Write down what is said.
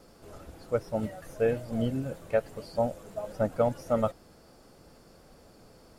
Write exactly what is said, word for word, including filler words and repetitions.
soixante-seize mille quatre cent cinquante Saint-Martin